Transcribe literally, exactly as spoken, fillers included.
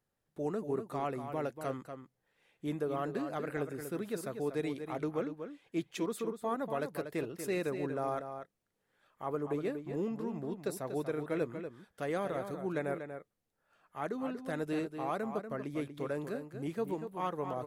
போன ஒரு காலை வழக்கம். இந்த ஆண்டு அவர்களது சிறிய சகோதரி அடுவல் இச்சுறுசுறுப்பான வழக்கத்தில் சேர உள்ளார். அவளுடைய மூன்று மூத்த சகோதரர்களும் தயாராக உள்ளனர். அடுவல் தனது ஆரம்ப பள்ளியை தொடங்க மிகவும் ஆர்வமாக